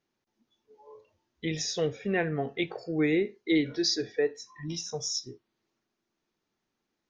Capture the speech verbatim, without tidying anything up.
Ils sont finalement écroués et de ce fait licenciés.